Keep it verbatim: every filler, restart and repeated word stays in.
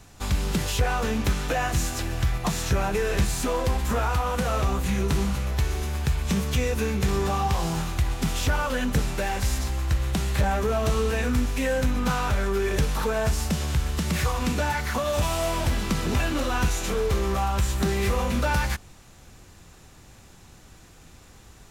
Shouting the best, Australia is so proud of you. You've given your all, shouting the best. Paralympian, my request, come back home, win the last hurrahs free. Come back